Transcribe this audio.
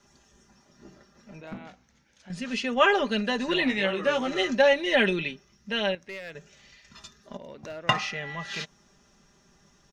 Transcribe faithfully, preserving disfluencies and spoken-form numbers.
دا انسي په شی واړو کنه دا دی ولې نه دی اړولي دا نه دا نه دی اړولي دا تیار او دا راشه مخکې